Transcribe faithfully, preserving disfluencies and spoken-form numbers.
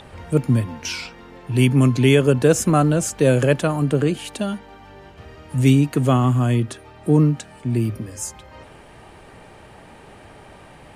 wird Mensch. Leben und Lehre des Mannes, der Retter und Richter, Weg, Wahrheit und Leben ist.